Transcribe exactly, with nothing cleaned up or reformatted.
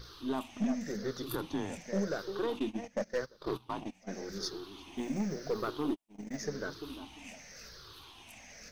la prise des éducateurs ou la crête des éducateurs pour pas du terrorisme. Et nous, nous combattons le terrorisme dans